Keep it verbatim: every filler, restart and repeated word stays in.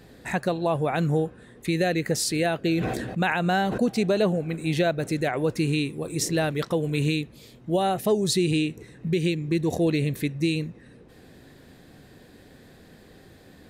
حكى الله عنه في ذلك السياق مع ما كتب له من إجابة دعوته وإسلام قومه وفوزه بهم بدخولهم في الدين.